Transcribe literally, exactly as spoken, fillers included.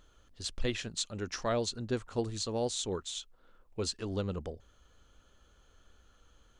His patience under trials and difficulties of all sorts was illimitable.